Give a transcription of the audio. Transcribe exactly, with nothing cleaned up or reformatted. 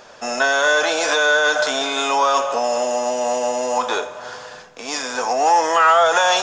النار ذات الوقود إذ هم عليها